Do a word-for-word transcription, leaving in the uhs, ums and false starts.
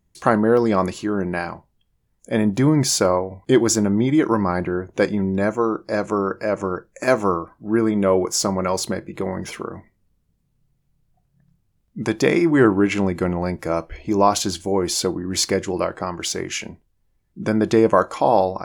primarily on the here and now. And in doing so, it was an immediate reminder that you never, ever, ever, ever really know what someone else might be going through. The day we were originally going to link up, he lost his voice, so we rescheduled our conversation. Then the day of our call,